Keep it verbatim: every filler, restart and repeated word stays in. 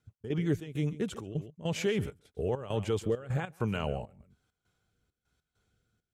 Maybe you're thinking, it's cool, I'll shave it, or I'll just wear a hat from now on.